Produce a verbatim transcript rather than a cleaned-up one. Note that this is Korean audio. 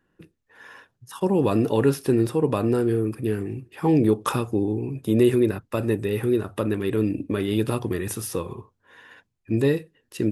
서로 만, 어렸을 때는 서로 만나면 그냥 형 욕하고, 니네 형이 나빴네, 내 형이 나빴네, 막 이런, 막 얘기도 하고 막 이랬었어. 근데 지금